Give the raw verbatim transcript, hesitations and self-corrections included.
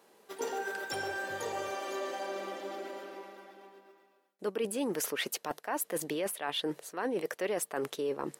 Добрый день, вы слушаете подкаст эс би эс Russian. С вами Виктория Станкеева.